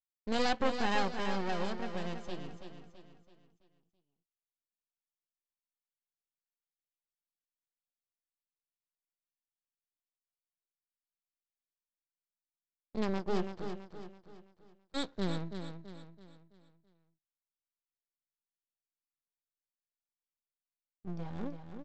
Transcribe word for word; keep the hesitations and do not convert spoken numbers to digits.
No la he preparado, pero la voy a preparar, sigue. No me gusta. Mm -mm. Ya, ya.